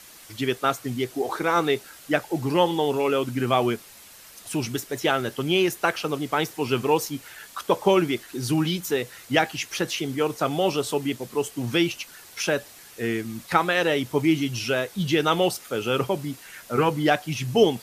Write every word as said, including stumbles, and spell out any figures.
w dziewiętnastym wieku ochrany, jak ogromną rolę odgrywały służby specjalne. To nie jest tak, szanowni państwo, że w Rosji ktokolwiek z ulicy, jakiś przedsiębiorca może sobie po prostu wyjść przed kamerę i powiedzieć, że idzie na Moskwę, że robi, robi jakiś bunt.